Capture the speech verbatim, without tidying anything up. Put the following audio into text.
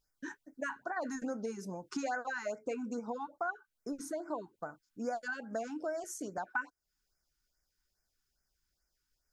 Praia de nudismo, que ela é, tem de roupa e sem roupa. E ela é bem conhecida. A